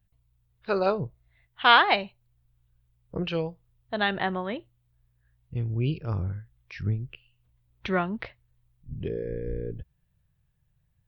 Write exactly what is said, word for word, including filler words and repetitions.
Hello. Hi. I'm Joel. And I'm Emily. And we are Drink Drunk Dead.